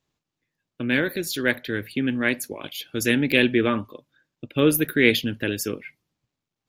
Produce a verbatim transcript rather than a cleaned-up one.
America's director of Human Rights Watch, Jose Miguel Vivanco, opposed the creation of Telesur.